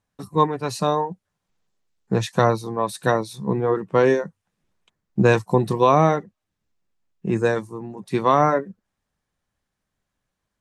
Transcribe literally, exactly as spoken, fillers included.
regulamentação, neste caso, no nosso caso, a União Europeia, deve controlar e deve motivar